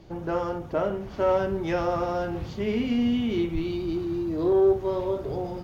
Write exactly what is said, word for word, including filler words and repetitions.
Dan tan san yan si vi over